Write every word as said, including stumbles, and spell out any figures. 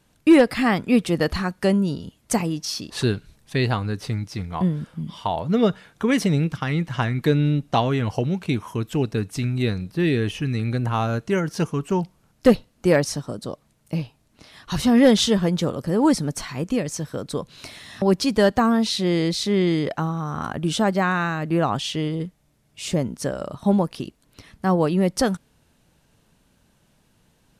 越看越觉得他跟你在一起是非常的亲近哦。嗯嗯、好，那么可不可以请您谈一谈跟导演侯木 K 合作的经验？这也是您跟他第二次合作？对，第二次合作。哎，好像认识很久了，可是为什么才第二次合作？我记得当时是啊、呃，吕少佳吕老师选择侯木 K， 那我因为正